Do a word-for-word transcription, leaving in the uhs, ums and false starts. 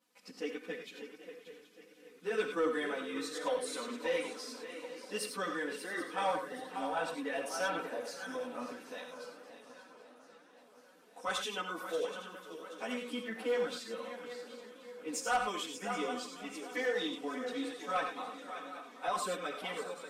to take a picture. The other program I use is called Sony Vegas. This program is very powerful and allows me to add sound effects among other things. Question number four. How do you keep your camera still? In stop motion videos, it's very important to use a tripod. I also have my camera